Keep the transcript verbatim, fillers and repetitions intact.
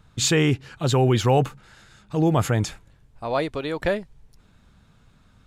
Say, as always, Rob, hello, my friend. How are you, buddy? Okay?